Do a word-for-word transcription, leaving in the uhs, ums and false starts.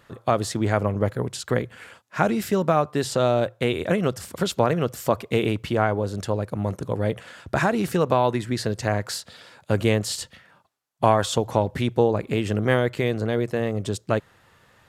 Obviously, we have it on record, which is great. How do you feel about this? Uh, A- I don't even know. What the, first of all, I didn't even know what the fuck A A P I was until like a month ago, right? But how do you feel about all these recent attacks against our so-called people, like Asian Americans and everything, and just like